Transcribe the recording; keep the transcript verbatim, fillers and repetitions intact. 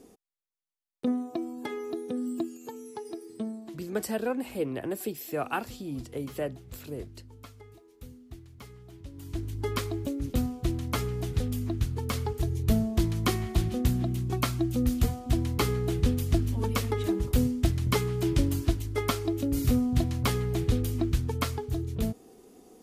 Bydd materion hyn yn effeithio ar hyd ei ddedfryd.